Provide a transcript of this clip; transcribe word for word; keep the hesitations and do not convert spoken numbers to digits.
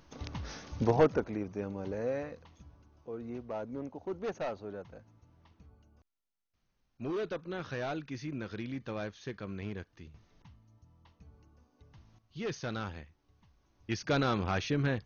बहुत तकलीफ दे अमल है और ये बाद में उनको खुद भी एहसास हो जाता है। मूरत अपना ख्याल किसी नगरीली तवाइफ से कम नहीं रखती। ये सना है, इसका नाम हाशिम है